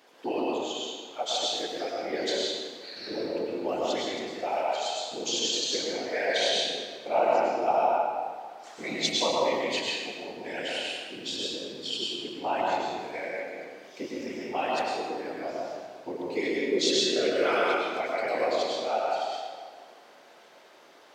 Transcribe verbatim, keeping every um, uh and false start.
Todas as secretarias junto às entidades do sistema S para ajudar, principalmente o comércio e serviços de mais entrega, que tem mais problema, porque os empregados daquela cidade